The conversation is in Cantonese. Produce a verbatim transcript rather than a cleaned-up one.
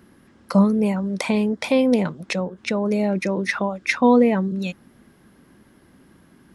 講你又唔聽，聽你又唔做，做你又做錯，錯你又唔認